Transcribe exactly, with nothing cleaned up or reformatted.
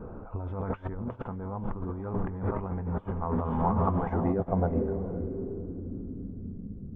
Les eleccions també van produir el primer Parlament Nacional del món amb majoria femenina.